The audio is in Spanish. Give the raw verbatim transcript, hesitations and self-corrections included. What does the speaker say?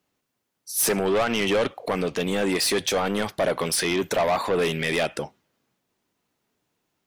Se mudó a New York cuando tenía dieciocho años para conseguir trabajo de inmediato.